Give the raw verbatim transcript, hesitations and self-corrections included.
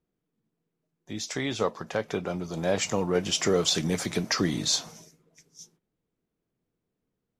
These trees are protected under the National Register of Significant Trees.